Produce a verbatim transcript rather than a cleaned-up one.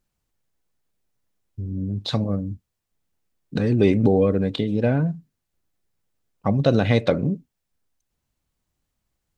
Ừ, xong rồi để luyện bùa rồi này kia gì đó. Ổng tên là Hai Tửng.